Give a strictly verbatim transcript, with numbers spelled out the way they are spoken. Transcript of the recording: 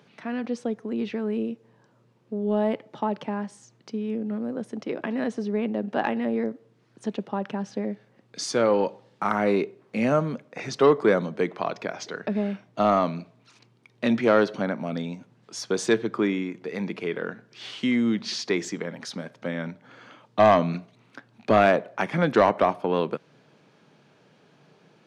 kind of just like leisurely, what podcasts do you normally listen to? I know this is random, but I know you're such a podcaster. So I am, historically, I'm a big podcaster. Okay. Um, N P R's Planet Money, specifically The Indicator, huge Stacey Vanek Smith fan. Um, but I kind of dropped off a little bit.